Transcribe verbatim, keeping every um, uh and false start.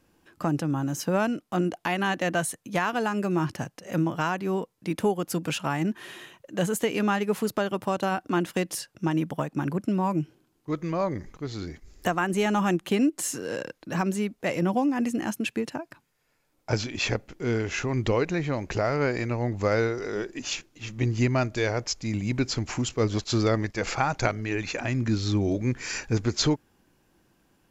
konnte man es hören. Und einer, der das jahrelang gemacht hat, im Radio die Tore zu beschreien, das ist der ehemalige Fußballreporter Manfred Manni Breukmann. Guten Morgen. Guten Morgen, grüße Sie. Da waren Sie ja noch ein Kind. Haben Sie Erinnerungen an diesen ersten Spieltag? Also ich habe äh, schon deutliche und klare Erinnerungen, weil äh, ich, ich bin jemand, der hat die Liebe zum Fußball sozusagen mit der Vatermilch eingesogen. Das bezog